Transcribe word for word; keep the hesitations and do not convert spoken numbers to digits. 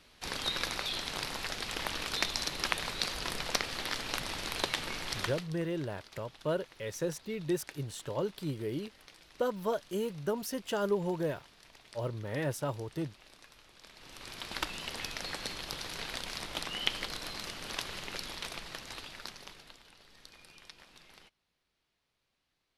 जब मेरे लैपटॉप पर S S D disc install की गई तब वह एकदम से चालू हो गया और मैं ऐसा होते